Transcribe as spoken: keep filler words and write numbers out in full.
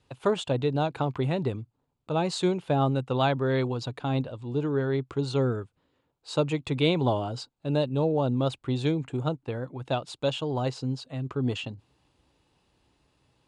At first I did not comprehend him, but I soon found that the library was a kind of literary preserve, subject to game laws, and that no one must presume to hunt there without special license and permission.